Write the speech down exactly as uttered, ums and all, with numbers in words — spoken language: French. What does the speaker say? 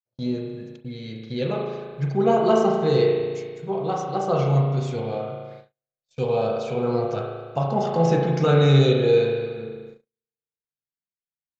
qui est, qui, qui est là. Du coup, là, là, ça fait, tu, tu vois, là, là, ça joue un peu sur, euh, sur, euh, sur le mental. Par contre, quand c'est toute l'année,